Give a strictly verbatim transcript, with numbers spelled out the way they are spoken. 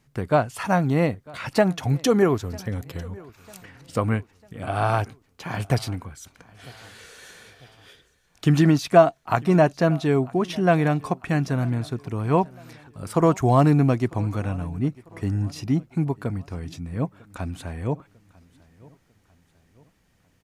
때가 사랑의 가장 정점이라고 저는 생각해요. 썸을 야, 잘 타시는 것 같습니다. 김지민 씨가 아기 낮잠 재우고 신랑이랑 커피 한잔하면서 들어요. 서로 좋아하는 음악이 번갈아 나오니 괜시리 행복감이 더해지네요. 감사해요.